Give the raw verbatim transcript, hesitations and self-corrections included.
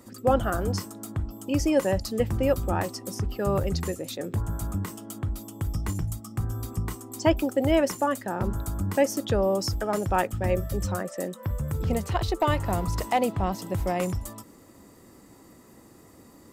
With one hand, use the other to lift the upright and secure into position. Taking the nearest bike arm, place the jaws around the bike frame and tighten. You can attach the bike arms to any part of the frame.